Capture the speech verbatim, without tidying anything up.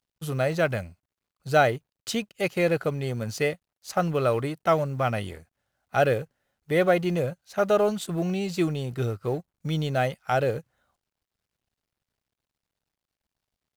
सुजुनाय जादों, जाय थिक एखे रोखोमनि मोनसे सानबोलावरि टाउन बानायो आरो बेबायदिनो सादारन सुबुंनि जिउनि गोहोखौ मिनिनाय आरो